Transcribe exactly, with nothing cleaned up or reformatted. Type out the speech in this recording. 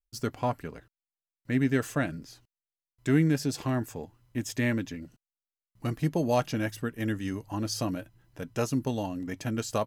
because they're popular. Maybe they're friends. Doing this is harmful. It's damaging. When people watch an expert interview on a summit that doesn't belong, they tend to stop